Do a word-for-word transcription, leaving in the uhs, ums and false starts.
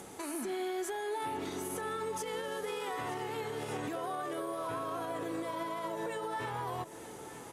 There's a love song to the earth. You're no ordinary world.